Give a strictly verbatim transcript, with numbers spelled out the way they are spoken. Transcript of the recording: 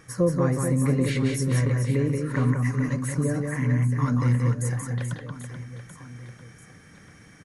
So buy single issues directly from Flexia and on their website.